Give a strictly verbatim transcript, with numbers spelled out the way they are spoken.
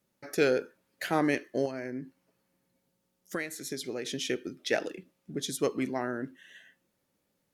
to comment on Francis's relationship with Jelly, which is what we learn